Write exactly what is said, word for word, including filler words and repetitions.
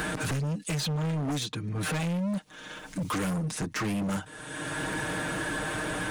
Then is my wisdom vain? Groaned the dreamer.